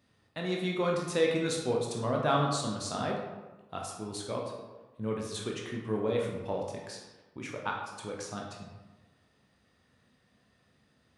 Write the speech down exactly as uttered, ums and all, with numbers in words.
Any of you going to take in the sports tomorrow down at Summerside? Asked Will Scott, in order to switch Cooper away from politics, which were apt to excite him.